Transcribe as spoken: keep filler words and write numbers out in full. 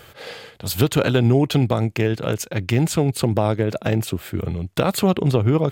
das virtuelle Notenbankgeld als Ergänzung zum Bargeld einzuführen. Und dazu hat unser Hörer